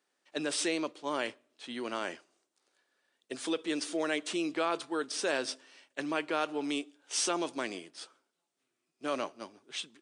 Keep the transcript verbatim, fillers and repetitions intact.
And the same apply to you and I. In Philippians four nineteen, God's word says, and my God will meet some of my needs. No, no, no, no. There should be,